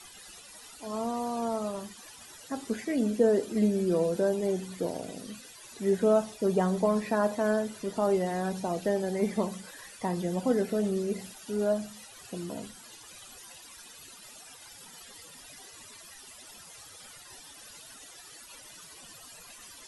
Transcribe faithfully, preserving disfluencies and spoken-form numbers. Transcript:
哦，它不是一个旅游的那种，比如说有阳光、沙滩、葡萄园啊、小镇的那种感觉吗？或者说尼斯什么？